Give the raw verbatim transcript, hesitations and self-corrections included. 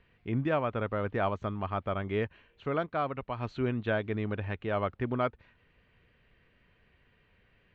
ඉන්දියාව අතර පැවති අවසන් මහා තරගයේ ශ්‍රී ලංකාවට පහසුවෙන් ජය ගැනීමට හැකියාවක් තිබුණත්